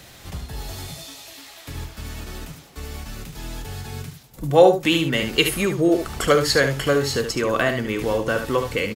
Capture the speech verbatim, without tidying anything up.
While beaming, if you walk closer and closer to your enemy while they're blocking,